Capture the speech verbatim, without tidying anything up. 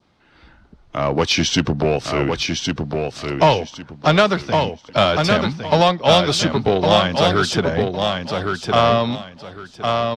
Uh, what's your Super Bowl food? Uh, what's your Super Bowl food? Oh, Super Bowl another food? thing. Oh, uh, another Tim, thing. Along along uh, the Super Bowl lines, I heard today. Lines, I heard today. Um, I heard today. Um,